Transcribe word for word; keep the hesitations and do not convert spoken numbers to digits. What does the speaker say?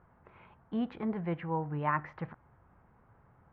Each individual reacts differently.